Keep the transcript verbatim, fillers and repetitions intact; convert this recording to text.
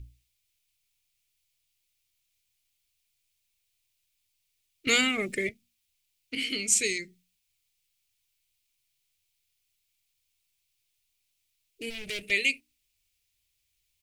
Ah, ok. Sí. Mm, De peli.